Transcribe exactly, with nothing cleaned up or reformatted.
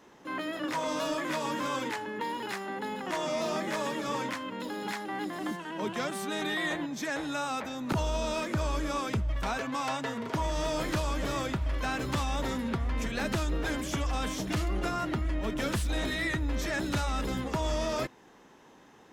Oy oy oy. Oy oy oy. O gözlerin celladım. Oy oy oy. Fermanım. Oy oy oy. Dermanım. Küle döndüm şu aşkından. O gözlerin celladım. Oy.